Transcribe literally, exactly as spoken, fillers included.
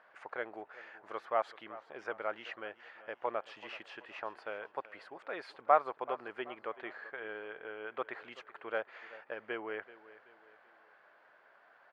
W okręgu wrocławskim zebraliśmy ponad trzydzieści trzy tysiące podpisów. To jest bardzo podobny wynik do tych, do tych liczb, które były